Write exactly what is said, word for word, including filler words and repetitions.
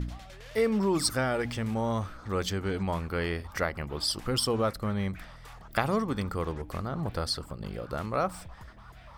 امروز قراره که ما راجع به مانگای دراگون بال سوپر صحبت کنیم. قرار بود این کارو بکنم، متاسفانه یادم رفت.